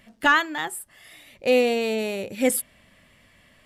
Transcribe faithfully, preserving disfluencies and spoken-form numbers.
canas. Eh, Jesús